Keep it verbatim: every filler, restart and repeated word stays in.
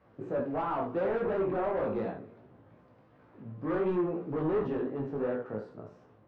He said, wow, there they go again, bringing religion into their Christmas.